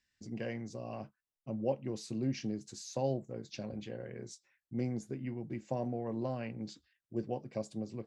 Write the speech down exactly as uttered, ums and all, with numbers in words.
and gains are and what your solution is to solve those challenge areas means that you will be far more aligned with what the customer's looking